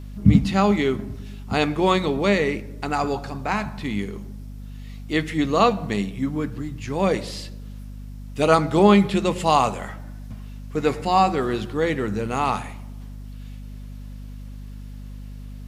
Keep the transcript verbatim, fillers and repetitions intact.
me tell you, I am going away, and I will come back to you. If you loved me, you would rejoice that I'm going to the Father, for the Father is greater than I.